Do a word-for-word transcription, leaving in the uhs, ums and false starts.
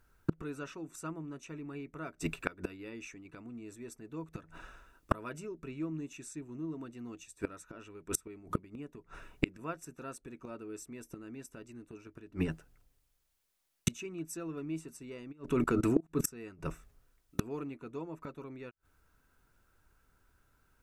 Это произошел в самом начале моей практики, когда я, еще никому неизвестный доктор, проводил приемные часы в унылом одиночестве, расхаживая по своему кабинету и двадцать раз перекладывая с места на место один и тот же предмет. В течение целого месяца я имел только двух пациентов. Дворника дома, в котором я